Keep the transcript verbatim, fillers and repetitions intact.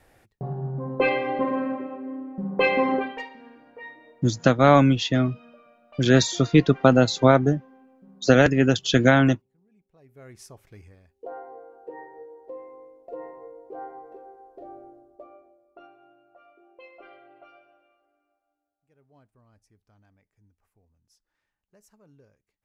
"Zdawało mi się, że z sufitu pada słaby, zaledwie dostrzegalny